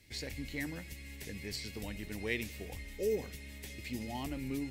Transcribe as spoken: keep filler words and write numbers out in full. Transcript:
second camera, then this is the one you've been waiting for. Or if you want to move